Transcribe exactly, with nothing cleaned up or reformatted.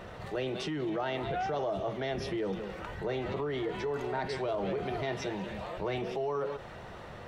Lane two, Ryan Petrella of Mansfield. Lane three, Jordan Maxwell, Whitman Hanson. Lane four,